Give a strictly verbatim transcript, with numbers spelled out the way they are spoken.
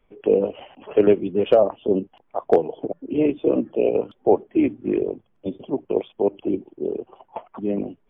televideja sunt acolo. Ei sunt sportivi, instructori sportivi din